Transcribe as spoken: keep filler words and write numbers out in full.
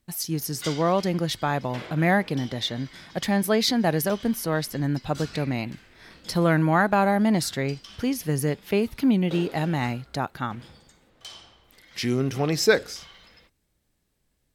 uses the World English Bible, American Edition, a translation that is open source and in the public domain. To learn more about our ministry, please visit faith community m a dot com. June twenty-sixth.